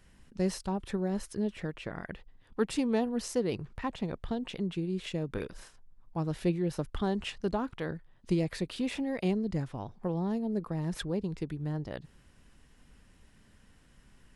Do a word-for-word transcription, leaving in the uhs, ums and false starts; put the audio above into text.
They stopped to rest in a churchyard, where two men were sitting, patching a Punch and Judy show booth, while the figures of Punch, the doctor, the executioner, and the devil were lying on the grass waiting to be mended.